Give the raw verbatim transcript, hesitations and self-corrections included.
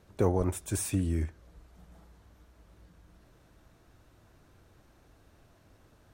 They want to see you.